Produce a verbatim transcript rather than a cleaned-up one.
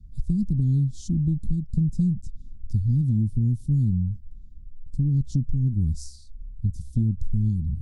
thought that I should be quite content to have you for a friend, to watch you progress, and to feel pride in